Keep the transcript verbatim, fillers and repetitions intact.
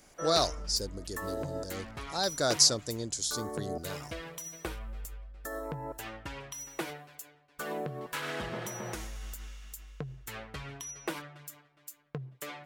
"Well," said McGivney one day, "I've got something interesting for you now."